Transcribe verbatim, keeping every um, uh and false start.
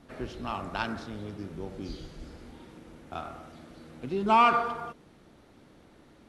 Krishna dancing with his gopis. Uh, it is not